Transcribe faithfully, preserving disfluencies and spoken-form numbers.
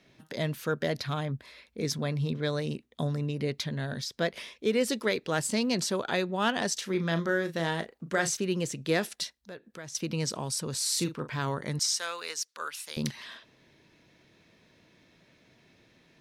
And for bedtime is when he really only needed to nurse. But it is a great blessing. And so I want us to remember that breastfeeding is a gift, but breastfeeding is also a superpower, and so is birthing.